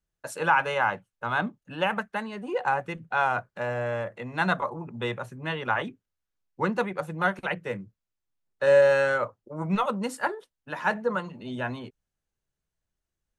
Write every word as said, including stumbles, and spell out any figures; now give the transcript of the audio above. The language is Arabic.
اسئله عاديه عادي. تمام. اللعبه التانيه دي هتبقى آه ان انا بقول بيبقى في دماغي لعيب، وانت بيبقى في دماغك لعيب تاني. آه وبنقعد نسال لحد ما ن- يعني